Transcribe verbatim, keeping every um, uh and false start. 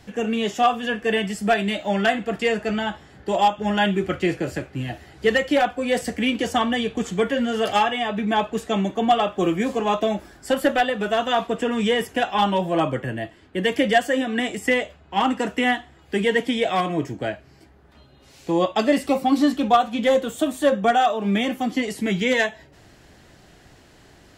करनी है, shop visit करें। जिस भाई ने ऑनलाइन परचेज करना तो आप ऑनलाइन भी परचेज कर सकती हैं। ये देखिए आपको ये स्क्रीन के सामने ये कुछ बटन नजर आ रहे हैं। अभी मैं आपको इसका मुकम्मल आपको रिव्यू करवाता हूँ। सबसे पहले बताता आपको चलूं, ये इसका ऑन ऑफ वाला बटन है। ये देखिए जैसे ही हमने इसे ऑन करते हैं तो ये देखिए ये ऑन हो चुका है। तो अगर इसके फंक्शंस की बात की जाए तो सबसे बड़ा और मेन फंक्शन इसमें यह है